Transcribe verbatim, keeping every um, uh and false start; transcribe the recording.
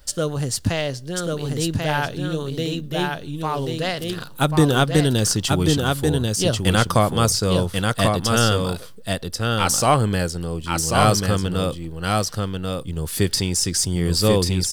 stuff has passed them, stuff and they passed, you know, and they, they, they follow they, that. They, I've been, I've been in that situation. I've been, I've been in that situation, and I caught myself, and I caught myself at the time. I saw him as an O G. I saw him as an O G when I was coming up. You know, fifteen, sixteen years old. He's